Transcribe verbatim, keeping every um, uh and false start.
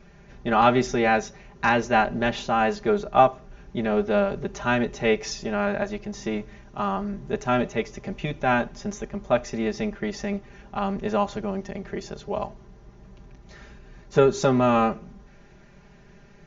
You know, obviously as as that mesh size goes up, you know, the the time it takes, you know, as you can see, um, the time it takes to compute that, since the complexity is increasing, um, is also going to increase as well. So some uh,